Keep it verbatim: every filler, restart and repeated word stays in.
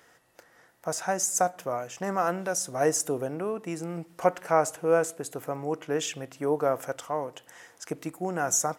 Was heißt Sattva? Ich nehme an, das weißt du. Wenn du diesen Podcast hörst, bist du vermutlich mit Yoga vertraut. Es gibt die Gunas,